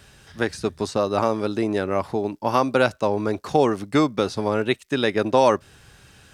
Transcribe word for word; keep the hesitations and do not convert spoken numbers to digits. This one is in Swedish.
växte upp på Söder, han väl din generation. Och han berättade om en korvgubbe som var en riktig legendar.